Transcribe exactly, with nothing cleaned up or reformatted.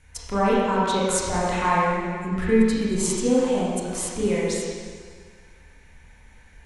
Bright objects sprout higher and prove to be the steel heads of spears.